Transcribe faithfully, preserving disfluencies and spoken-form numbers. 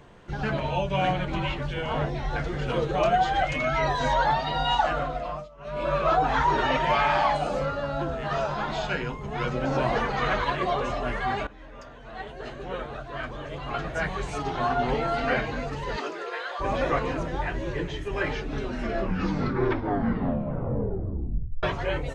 Hold on if you need to. Those products you need to sale of revenue bonds. Construction and installation.